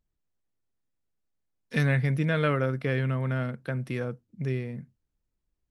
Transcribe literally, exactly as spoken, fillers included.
En Argentina la verdad que hay una buena cantidad de,